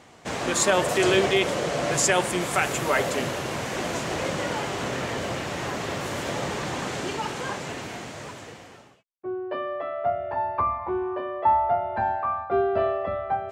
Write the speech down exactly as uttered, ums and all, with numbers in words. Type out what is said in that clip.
the self-deluded, the self-infatuated.